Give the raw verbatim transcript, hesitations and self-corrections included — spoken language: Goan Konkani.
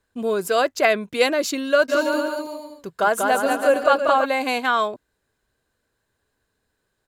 म्हजो चॅम्पियन आशिल्लो तूं! तुकाच लागून करपाक पावलें हें हांव.